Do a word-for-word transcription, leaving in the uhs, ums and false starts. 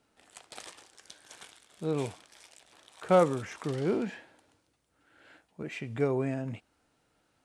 little cover screws, which should go in